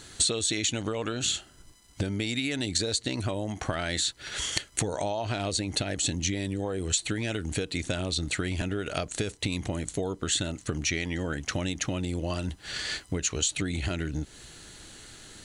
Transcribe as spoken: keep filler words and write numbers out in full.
Association of Realtors. The median existing home price for all housing types in January was three hundred fifty thousand three hundred dollars, up fifteen point four percent from January twenty twenty-one, which was three hundred